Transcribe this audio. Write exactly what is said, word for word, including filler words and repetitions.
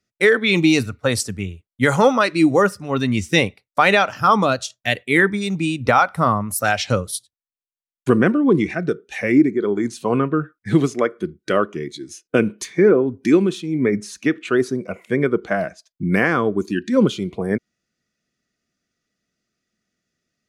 Airbnb is the place to be. Your home might be worth more than you think. Find out how much at airbnb.com slash host. Remember when you had to pay to get a lead's phone number? It was like the dark ages until Deal Machine made skip tracing a thing of the past. Now, with your Deal Machine plan,